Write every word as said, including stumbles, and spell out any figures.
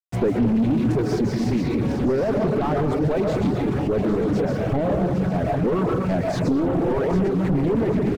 that you need to succeed. Wherever God has placed you, whether it's at home, at work, at school, or in your community.